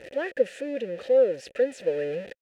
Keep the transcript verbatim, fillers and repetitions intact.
Lack of food and clothes, principally.